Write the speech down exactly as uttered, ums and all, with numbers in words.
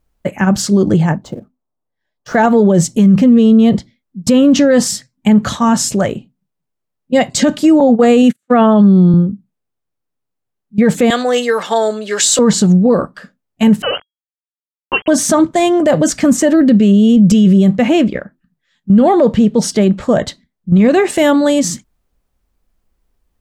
They absolutely had to. Travel was inconvenient, dangerous, and costly. Yeah, it took you away from your family, your home, your source of work, and was something that was considered to be deviant behavior. Normal people stayed put near their families